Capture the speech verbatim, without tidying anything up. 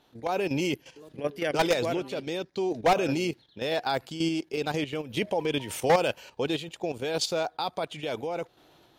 Guarani. Loteamento Aliás, Guarani. loteamento Guarani, né? Aqui na região de Palmeira de Fora, onde a gente conversa a partir de agora